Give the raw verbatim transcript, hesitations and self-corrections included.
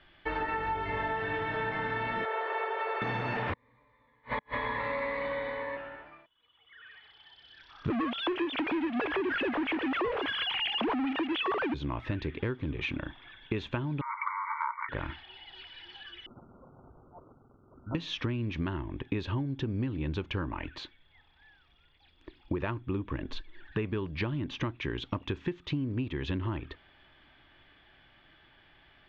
Is an authentic air conditioner is found on This strange mound is home to millions of termites. Without blueprints, they build giant structures up to fifteen meters in height.